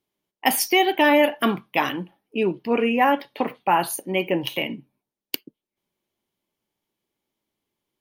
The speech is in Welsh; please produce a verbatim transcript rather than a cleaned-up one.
Ystyr y gair amcan yw bwriad, pwrpas neu gynllun.